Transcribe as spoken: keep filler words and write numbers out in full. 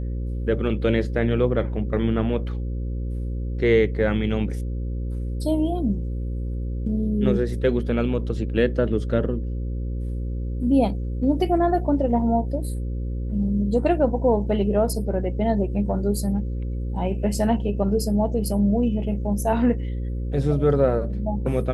De pronto en este año lograr comprarme una moto que queda a mi nombre. Qué bien. No sé Y si te gustan las motocicletas, los carros. bien, no tengo nada contra las motos. Mm, Yo creo que es un poco peligroso, pero depende de quién conduce, ¿no? Hay personas que conducen motos y son muy irresponsables. Eso es verdad. Como